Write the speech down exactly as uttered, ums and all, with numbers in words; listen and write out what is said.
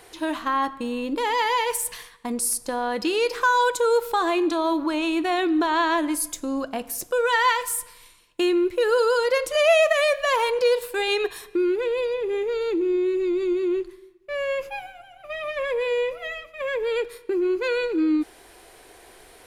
her happiness, and studied how to find a way their malice to express. Impudently they then did frame